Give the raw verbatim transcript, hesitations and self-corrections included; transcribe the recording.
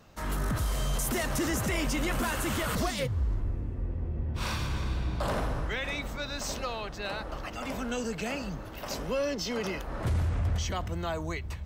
Step to the stage and you're about to get wetted. Ready for the slaughter? I don't even know the game. It's words, you idiot. Sharpen thy wit.